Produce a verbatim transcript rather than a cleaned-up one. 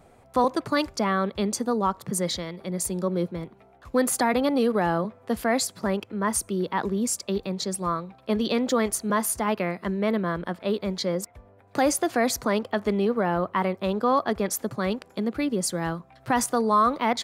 Fold the plank down into the locked position in a single movement. When starting a new row, the first plank must be at least eight inches long, and the end joints must stagger a minimum of eight inches. Place the first plank of the new row at an angle against the plank in the previous row. Press the long edge